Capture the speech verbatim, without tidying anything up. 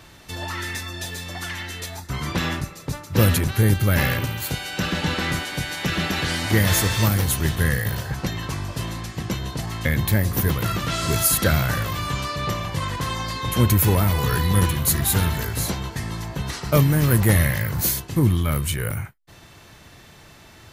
Budget pay plans. Gas appliance repair. And tank filling with style. twenty-four hour emergency service. AmeriGas, who loves you?